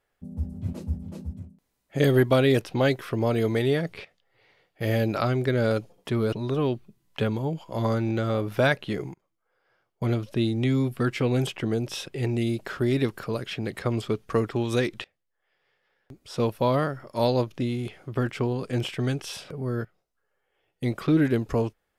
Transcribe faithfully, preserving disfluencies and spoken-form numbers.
Hey everybody, it's Mike from Audio Maniac, and I'm gonna do a little demo on uh, Vacuum, one of the new virtual instruments in the Creative Collection that comes with Pro Tools eight. So far, all of the virtual instruments that were included in Pro